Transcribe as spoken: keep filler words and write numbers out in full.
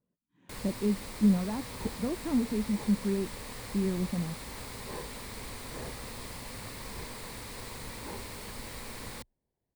But is, you know, that's, those conversations can create fear within us.